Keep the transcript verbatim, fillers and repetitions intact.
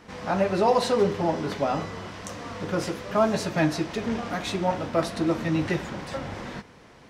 And it was also important as well because the Kindness Offensive didn't actually want the bus to look any different.